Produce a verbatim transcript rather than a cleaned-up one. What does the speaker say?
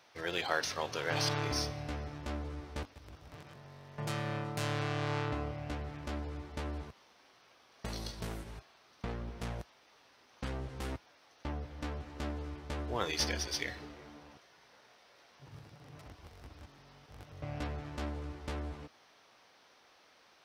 really hard for all the recipes. One of these guys is here.